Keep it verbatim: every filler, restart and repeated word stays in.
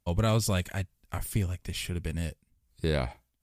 Oh, but I was like, I I feel like this should have been it. Yeah.